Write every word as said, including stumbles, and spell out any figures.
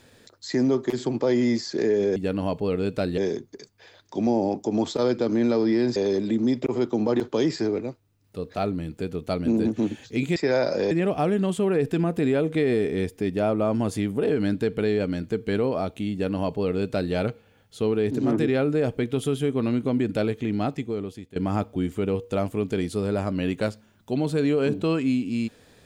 siendo que es un país... Eh, ya nos va a poder detallar. Eh, como, como sabe también la audiencia, eh, limítrofe con varios países, ¿verdad? Totalmente, totalmente. Uh-huh. Ingeniero, háblenos sobre este material que este, ya hablábamos así brevemente previamente, pero aquí ya nos va a poder detallar sobre este uh-huh. material de aspectos socioeconómicos, ambientales, climáticos de los sistemas acuíferos transfronterizos de las Américas. ¿Cómo se dio esto y, y